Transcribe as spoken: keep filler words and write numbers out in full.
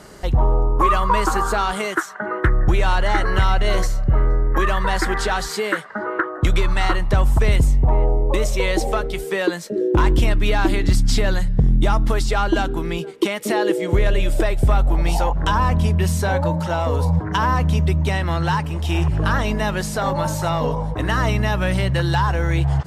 Hey, we don't miss, it's all hits. We all that and all this. We don't mess with y'all shit. You get mad and throw fits. This year is fuck your feelings. I can't be out here just chilling. Y'all push y'all luck with me. Can't tell if you real or you fake fuck with me. So I keep the circle closed. I keep the game on lock and key. I ain't never sold my soul, and I ain't never hit the lottery.